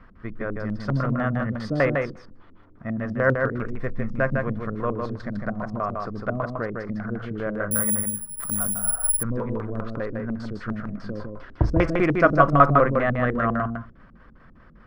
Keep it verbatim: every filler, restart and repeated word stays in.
because in some of the managed sites, and as there for fifteen seconds waiting for loads, it's going to bounce off. So the bounce rate is going to hurt you there, and they're going to uh, demote your website and search ranking. So site speed is something I'll talk about again later on.